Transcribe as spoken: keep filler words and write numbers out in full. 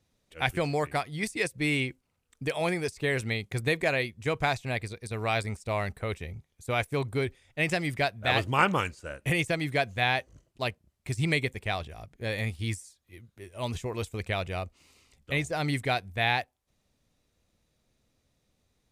I feel more con- U C S B. The only thing that scares me, because they've got a Joe Pasternak is, is a rising star in coaching, so I feel good. Anytime you've got that, that was my mindset. Anytime you've got that, like, because he may get the Cal job, uh, and he's on the short list for the Cal job. Don't. Anytime you've got that